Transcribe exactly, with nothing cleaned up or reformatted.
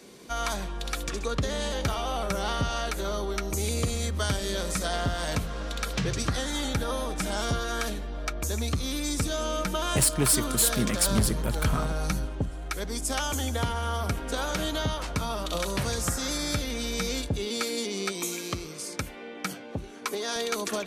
You go there, alright, girl, with me by your side. Baby, ain't no time. Let me ease your mind. Exclusive to spin x music dot com. Baby, tell me now, tell me now, uh, overseas. Me and you for